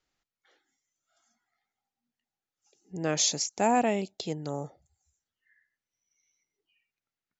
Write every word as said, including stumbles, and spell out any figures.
наше старое кино